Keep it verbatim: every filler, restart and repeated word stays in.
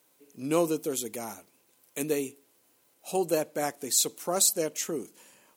know that there's a God. And they hold that back. They suppress that truth.